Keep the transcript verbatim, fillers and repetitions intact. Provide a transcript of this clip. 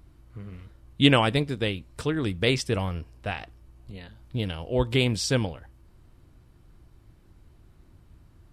Mm-hmm. You know, I think that they clearly based it on that. Yeah. You know, or games similar.